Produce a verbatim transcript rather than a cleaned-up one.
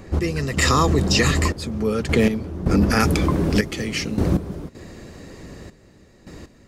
Being in the car with Jack. It's a word game, an app, location.